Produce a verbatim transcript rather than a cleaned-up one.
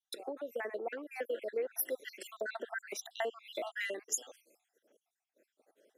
Trudi seine langjährige Lebensgeschichte habe ich eingestellt.